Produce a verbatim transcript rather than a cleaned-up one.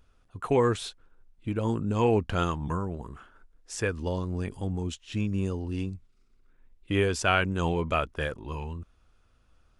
"Of course, you don't know Tom Merwin," said Longley almost genially. "Yes, I know about that loan.